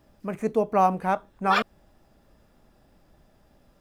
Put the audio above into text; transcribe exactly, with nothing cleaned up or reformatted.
มันคือตัวปลอมครับน้อง